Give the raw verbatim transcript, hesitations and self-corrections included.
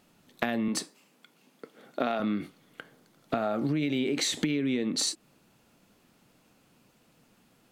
and um, uh, really experience